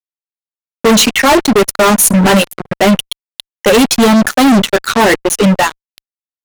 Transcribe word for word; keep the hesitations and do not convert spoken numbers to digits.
When she tried to withdraw some money from her bank, the A T M claimed her card was invalid.